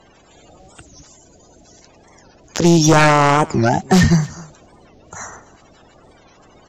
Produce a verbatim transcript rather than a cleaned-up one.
Приятно.